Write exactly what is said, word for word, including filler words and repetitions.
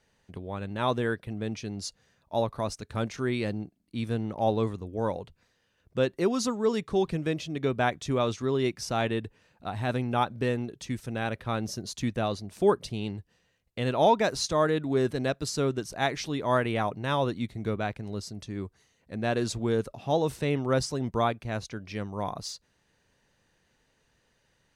to one. And now there are conventions all across the country and even all over the world. But it was a really cool convention to go back to. I was really excited, uh, having not been to Fanaticon since two thousand fourteen. And it all got started with an episode that's actually already out now that you can go back and listen to, and that is with Hall of Fame wrestling broadcaster Jim Ross.